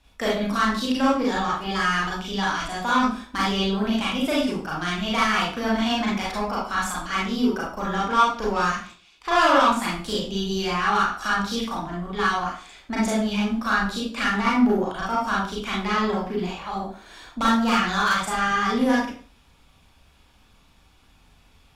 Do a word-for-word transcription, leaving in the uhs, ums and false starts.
เกิดเป็นความคิดลบอยู่ตลอดเวลาบางทีเราอาจจะต้องมาเรียนรู้ในการที่จะอยู่กับมันให้ได้เพื่อไม่ให้มันกระทบกับความสัมพันธ์ที่อยู่กับคนรอบๆตัวถ้าเราลองสังเกตดีๆแล้วอ่ะความคิดของมนุษย์เราอ่ะมันจะมีทั้งความคิดทางด้านบวกแล้วก็ความคิดทางด้านลบอยู่แล้วบางอย่างเราอาจจะเลือก